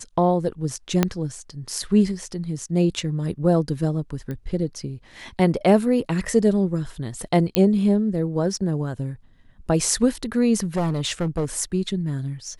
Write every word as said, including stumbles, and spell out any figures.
All that was gentlest and sweetest in his nature might well develop with rapidity, and every accidental roughness, and in him there was no other, by swift degrees vanish from both speech and manners.